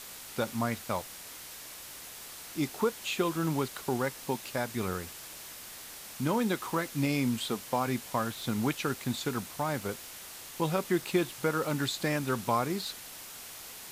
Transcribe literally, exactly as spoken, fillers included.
that might help. Equip children with correct vocabulary. Knowing the correct names of body parts and which are considered private will help your kids better understand their bodies